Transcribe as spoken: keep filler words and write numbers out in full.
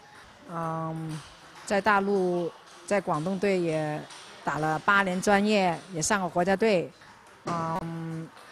嗯，在大陆，在广东队也打了八年专业，也上过国家队。嗯。